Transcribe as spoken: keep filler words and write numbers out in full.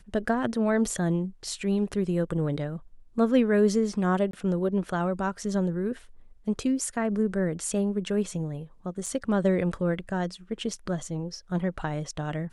but God's warm sun streamed through the open window. Lovely roses nodded from the wooden flower boxes on the roof, and two sky-blue birds sang rejoicingly while the sick mother implored God's richest blessings on her pious daughter.